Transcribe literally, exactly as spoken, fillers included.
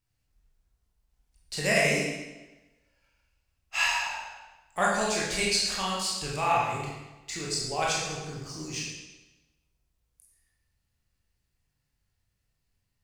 Today, our culture takes Kant's divide to its logical conclusion.